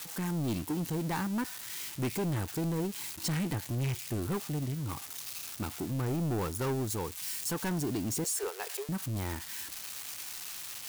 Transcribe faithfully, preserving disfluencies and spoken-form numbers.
cam nhìn cũng thấy đã mắt, vì cây nào cây nấy trái đặc nghẹt từ gốc lên đến ngọn. Mà cũng mấy mùa dâu rồi, sao cam dự định sẽ sửa lại cái nóc nhà